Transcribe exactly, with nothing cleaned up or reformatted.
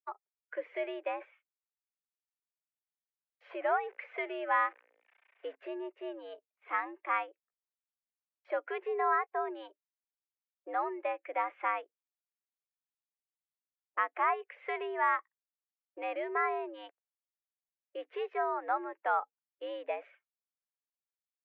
薬です。白い薬はいちにちにさんかい、食事の後に飲んでください。赤い薬は寝る前にいち錠飲むといいです。